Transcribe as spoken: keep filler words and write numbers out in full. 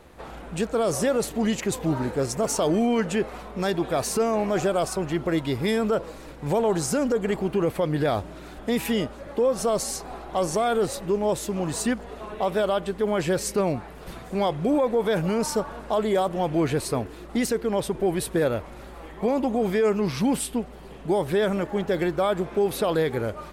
de trazer as políticas públicas na saúde, na educação, na geração de emprego e renda, valorizando a agricultura familiar. Enfim, todas as, as áreas do nosso município haverá de ter uma gestão, uma boa governança aliada a uma boa gestão. Isso é o que o nosso povo espera. Quando o governo justo governa com integridade, o povo se alegra.